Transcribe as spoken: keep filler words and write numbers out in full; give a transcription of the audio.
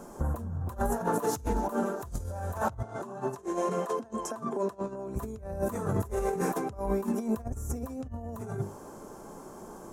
nitakununulia mawingi na simu.